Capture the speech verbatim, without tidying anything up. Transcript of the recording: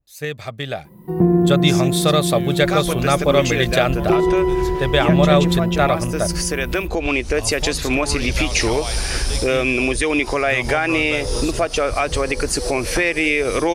ସେ ଭାବିଲା, ଯଦି ହଂସର ସବୁଯାକ ସୁନାପର ମିଳିଯାଆନ୍ତା, ତେବେ ଆମର ଆଉ ଚିନ୍ତା ରହନ୍ତା। Să redăm comunității acest frumos edificiu, Muzeul Nicolae Gane nu face altceva decât să conferi